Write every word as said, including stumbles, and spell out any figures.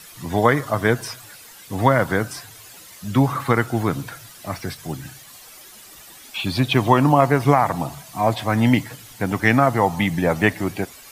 Voi aveți, voi aveți duh fără cuvânt. Asta spune. Și zice, voi nu mai aveți larmă, altceva nimic. Pentru că ei nu aveau Biblia, Vechiul